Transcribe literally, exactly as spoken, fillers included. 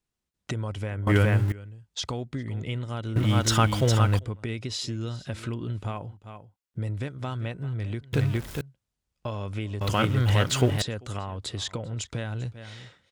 Det måtte være myrne. Skovbyen indrettet i trækronerne på begge sider af floden Pau. Men hvem var manden med lygten? Og ville drømmen have tro til at drage til skovens perle?